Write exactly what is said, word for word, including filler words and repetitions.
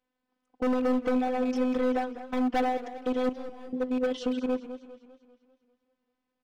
Una vintena d'anys enrere han parat i realitzat diversos grups.